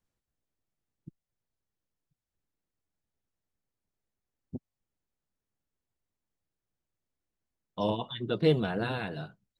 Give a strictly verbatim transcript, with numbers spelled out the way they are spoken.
อ๋อเป็นประเภทหม่าล่าเหรอ